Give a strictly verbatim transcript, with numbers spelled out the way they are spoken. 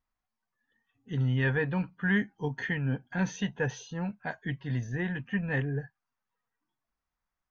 Il n'y avait donc plus aucune incitation à utiliser le tunnel.